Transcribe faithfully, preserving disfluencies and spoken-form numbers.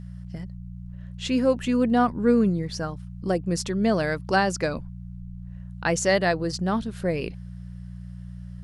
said. She hoped you would not ruin yourself, like Mister Miller of Glasgow. I said I was not afraid.